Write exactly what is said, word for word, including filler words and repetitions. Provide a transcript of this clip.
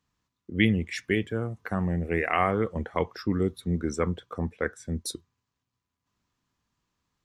Wenig später kamen Real- und Hauptschule zum Gesamtkomplex hinzu.